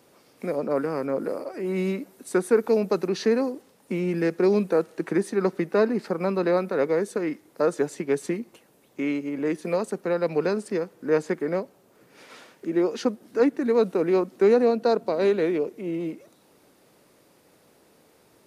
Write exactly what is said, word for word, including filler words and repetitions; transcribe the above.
No, no hablaba, no hablaba. Y se acerca un patrullero y le pregunta, ¿te querés ir al hospital? Y Fernando levanta la cabeza y hace así que sí. Y le dice, ¿no vas a esperar la ambulancia? Le hace que no. Y le digo, yo ahí te levanto, le digo, te voy a levantar, pa, eh, le digo. Y